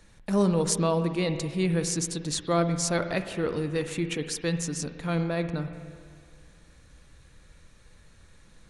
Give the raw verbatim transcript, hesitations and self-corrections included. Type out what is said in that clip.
Eleanor smiled again to hear her sister describing so accurately their future expenses at Combe Magna.